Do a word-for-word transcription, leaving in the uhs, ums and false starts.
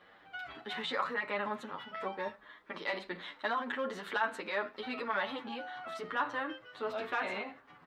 Ich möchte auch sehr gerne runter auf dem Klo, gell? Wenn ich ehrlich bin. Wir haben noch ein Klo, diese Pflanze, gell? Ich lege immer mein Handy auf die Platte, sodass okay. die Pflanze